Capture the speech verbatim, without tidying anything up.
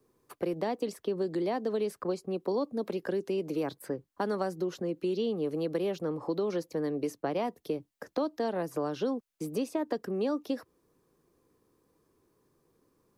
предательски выглядывали сквозь неплотно прикрытые дверцы, а на воздушной перине в небрежном художественном беспорядке кто-то разложил с десяток мелких